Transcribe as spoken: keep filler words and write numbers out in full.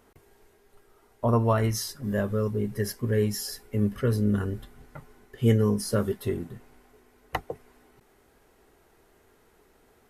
Otherwise there will be disgrace, imprisonment, penal servitude.